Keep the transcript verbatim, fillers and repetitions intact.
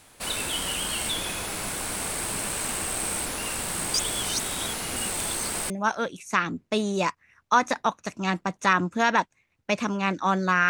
ว่าเอออีกสามปีอ่ะอ้อจะออกจากงานประจำเพื่อแบบไปทำงานออนไล